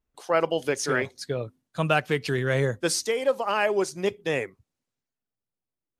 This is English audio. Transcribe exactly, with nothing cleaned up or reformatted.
Incredible victory. Let's go. Let's go. Comeback victory right here. The state of Iowa's nickname.